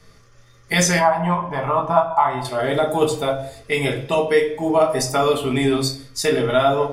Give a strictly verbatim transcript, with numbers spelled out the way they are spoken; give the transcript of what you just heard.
Ese año derrota a Israel Acosta en el Tope Cuba-Estados Unidos celebrado